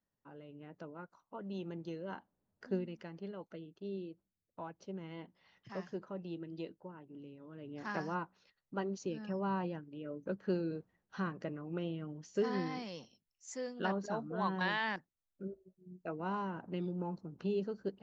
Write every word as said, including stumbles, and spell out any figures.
อะไรเงี้ยแต่ว่าข้อดีมันเยอะอะคือในการอืมที่เราไปที่ออสใช่ไหมก็คือค่ะข้อดีมันเยอะกว่าอยู่แล้วอะไรเงี้ยค่ะแต่ว่ามันเสียแค่ว่าอืมอย่างเดียวก็คือห่างกับน้องแมวซึ่ใช่งซึ่งแบเราบเราห่วงสามารถ มากอืมแต่ว่าในมุมมองของพี่ก็คือ